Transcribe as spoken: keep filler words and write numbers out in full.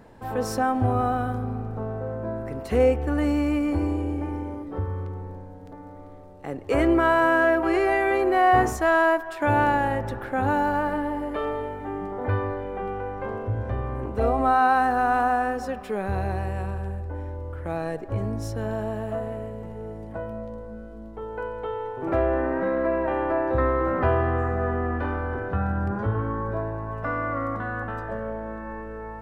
For someone who can take the lead, and in my weariness I've tried to cry, and though my eyes are dry, I've cried inside.